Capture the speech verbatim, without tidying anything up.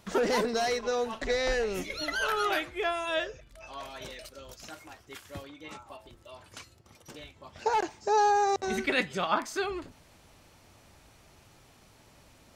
Man, I don't care. Oh my god. Oh yeah, bro. Suck my dick, bro. You're getting fucking doxed. You're getting fucking doxed. He's gonna dox him?